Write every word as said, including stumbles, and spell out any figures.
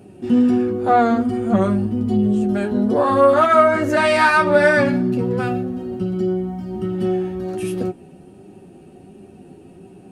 Husband, I am working man.